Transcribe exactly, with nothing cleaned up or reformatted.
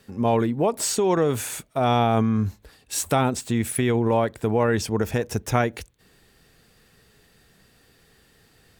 Molly, what sort of um, stance do you feel like the Warriors would have had to take